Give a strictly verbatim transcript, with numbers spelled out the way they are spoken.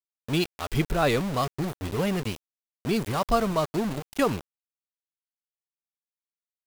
మీ అభిప్రాయం మాకు విలువైనది. మీ వ్యాపారం మాకు ముఖ్యం.